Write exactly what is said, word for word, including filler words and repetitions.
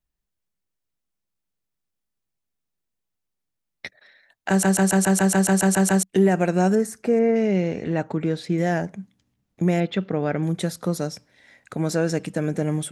La verdad es que la curiosidad me ha hecho probar muchas cosas. Como sabes, aquí también tenemos